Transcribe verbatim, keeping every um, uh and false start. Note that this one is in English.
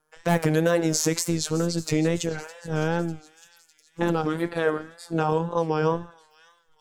Back in the nineteen sixties when I was a teenager, um, and I, no, on my own.